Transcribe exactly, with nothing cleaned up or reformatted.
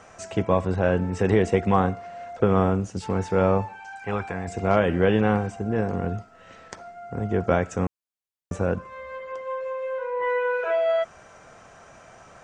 Just keep off his head. He said, here, take mine. Put him on, such a nice row. He looked at me and said, all right, you ready now? I said, yeah, I'm ready. And I give it back to him. His head.